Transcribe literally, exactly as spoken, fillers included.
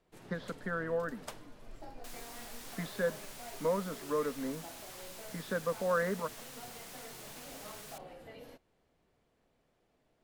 his superiority. He said, Moses wrote of me. He said, before Abraham